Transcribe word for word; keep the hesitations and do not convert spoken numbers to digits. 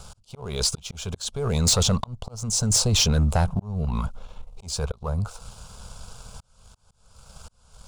Curious that you should experience such an unpleasant sensation in that room, he said at length.